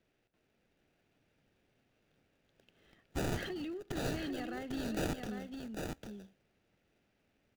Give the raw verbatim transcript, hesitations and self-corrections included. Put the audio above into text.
салют женя ровинский